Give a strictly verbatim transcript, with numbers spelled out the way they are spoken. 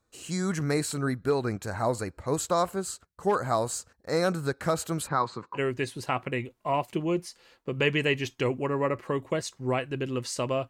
huge masonry building to house a post office, courthouse, and the customs house of... I don't know if this was happening afterwards, but maybe they just don't want to run a ProQuest right in the middle of summer